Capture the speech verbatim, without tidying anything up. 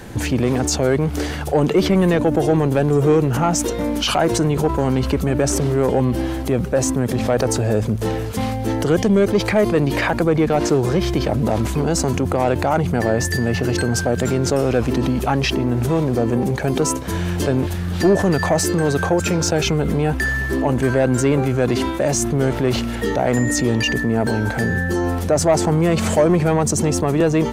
Feeling erzeugen. Und ich hänge in der Gruppe rum und wenn du Hürden hast, schreib es in die Gruppe und ich gebe mir beste Mühe, um dir bestmöglich weiterzuhelfen. Dritte Möglichkeit, wenn die Kacke bei dir gerade so richtig am Dampfen ist und du gerade gar nicht mehr weißt, in welche Richtung es weitergehen soll oder wie du die anstehenden Hürden überwinden könntest, dann buche eine kostenlose Coaching-Session mit mir und wir werden sehen, wie wir dich bestmöglich deinem Ziel ein Stück näher bringen können. Das war's von mir. Ich freue mich, wenn wir uns das nächste Mal wiedersehen.